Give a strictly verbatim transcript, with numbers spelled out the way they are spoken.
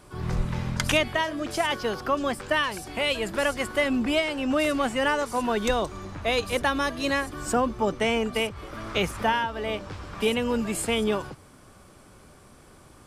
¿Qué tal, muchachos? ¿Cómo están? Hey, espero que estén bien y muy emocionados como yo. Hey, estas máquinas son potentes, estables, tienen un diseño